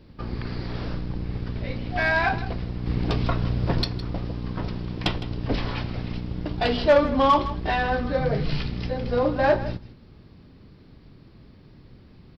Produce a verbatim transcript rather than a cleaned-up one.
I showed Mom and uh, said, no, that's